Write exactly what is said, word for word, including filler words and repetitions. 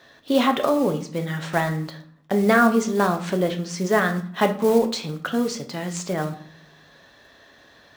He had always been her friend, and now his love for little Suzanne had brought him closer to her still.